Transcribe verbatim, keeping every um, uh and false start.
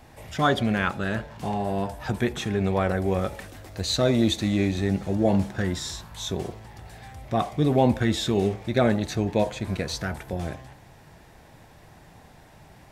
Tradesmen out there are habitual in the way they work. They're so used to using a one-piece saw. But with a one-piece saw, you go in your toolbox, you can get stabbed by it.